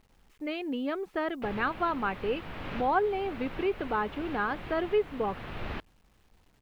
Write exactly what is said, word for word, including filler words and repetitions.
સર્વિસને નિયમસર બનાવવા માટે બોલને વિપરીત બાજુના સર્વિસ બોક્સ